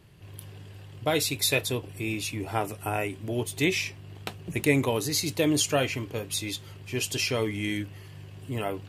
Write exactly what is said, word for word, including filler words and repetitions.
Basic setup is you have a water dish. Again guys, this is demonstration purposes, just to show you, you know,